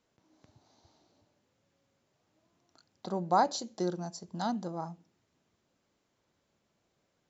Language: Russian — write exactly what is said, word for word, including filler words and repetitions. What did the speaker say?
труба четырнадцать на два